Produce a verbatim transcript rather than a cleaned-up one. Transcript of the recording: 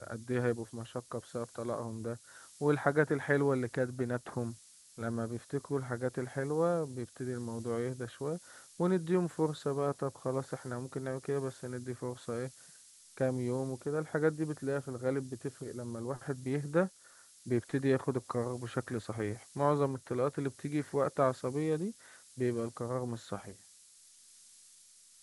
قد ايه هيبقوا في مشقة بسبب طلاقهم ده، والحاجات الحلوة اللي كانت بيناتهم. لما بيفتكروا الحاجات الحلوة بيبتدي الموضوع يهدى شوية، ونديهم فرصة بقى. طب خلاص احنا ممكن نعمل كده، بس ندي فرصة ايه، كام يوم وكده. الحاجات دي بتلاقيها في الغالب بتفرق لما الواحد بيهدى، بيبتدي ياخد القرار بشكل صحيح. معظم الطلاقات اللي بتيجي في وقت عصبية دي بيبقى القرار مش صحيح.